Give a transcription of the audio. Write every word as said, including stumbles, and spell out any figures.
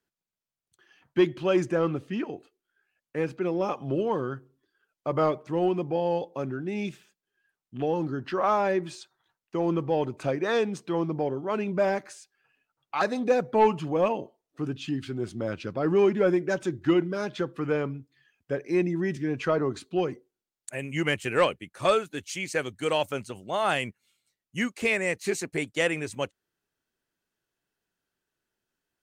big plays down the field. And it's been a lot more about throwing the ball underneath, longer drives, throwing the ball to tight ends, throwing the ball to running backs. I think that bodes well for the Chiefs in this matchup. I really do. I think that's a good matchup for them that Andy Reid's going to try to exploit. And you mentioned it earlier, because the Chiefs have a good offensive line, you can't anticipate getting this much